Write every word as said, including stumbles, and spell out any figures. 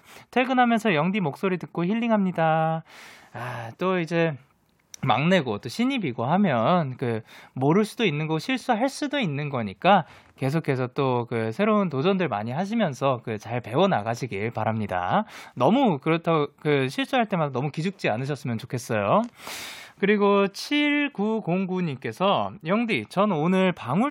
퇴근하면서 영디 목소리 듣고 힐링합니다. 아, 또 이제 막내고 또 신입이고 하면 그 모를 수도 있는 거 실수할 수도 있는 거니까 계속해서 또 그 새로운 도전들 많이 하시면서 그 잘 배워 나가시길 바랍니다. 너무 그렇다고 그 실수할 때마다 너무 기죽지 않으셨으면 좋겠어요. 그리고 칠구공구 님께서 영디, 전 오늘 방울